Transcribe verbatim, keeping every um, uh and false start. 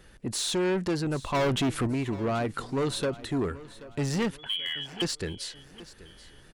It served as an apology for me to ride close up to her, as if distance.